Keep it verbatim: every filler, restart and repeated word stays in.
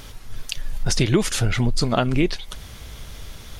Was die Luftverschmutzung angeht,